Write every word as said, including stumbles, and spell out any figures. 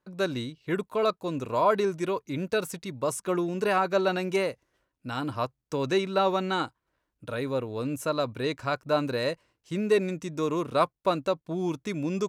ದಲ್ಲಿ ಹಿಡ್ಕೊಳಕ್ಕೊಂದ್ ರಾಡ್ ಇಲ್ದಿರೋ ಇಂಟರ್-ಸಿಟಿ ಬಸ್ಗಳೂಂದ್ರೆ ಆಗಲ್ಲ ನಂಗೆ, ನಾನ್ ಹತ್ತೋದೇ ಇಲ್ಲ ಅವನ್ನ. ಡ್ರೈವರ್ ಒಂದ್ಸಲ ಬ್ರೇಕ್ ಹಾಕ್ದಾಂದ್ರೆ ಹಿಂದೆ ನಿಂತಿದ್ದೋರು ರಪ್ಪಂತ ಪೂರ್ತಿ ಮುಂದುಕ್